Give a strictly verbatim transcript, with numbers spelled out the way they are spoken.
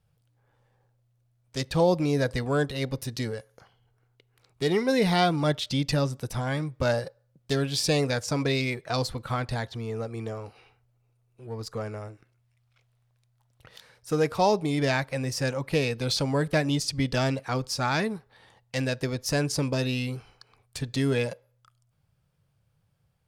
they told me that they weren't able to do it. They didn't really have much details at the time, but they were just saying that somebody else would contact me and let me know what was going on. So they called me back and they said, okay, there's some work that needs to be done outside and that they would send somebody to do it